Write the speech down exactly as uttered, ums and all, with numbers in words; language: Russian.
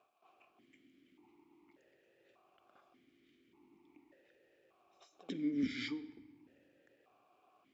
в жопу